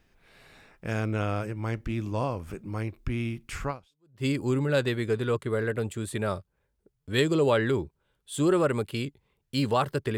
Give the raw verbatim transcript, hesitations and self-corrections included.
And uh, it might be love, it might be trust. బుద్ధి ఊర్మిళాదేవి గదిలోకి వెళ్లటం చూసిన వేగులవాళ్లు శూరవర్మకి ఈ వార్త తెలి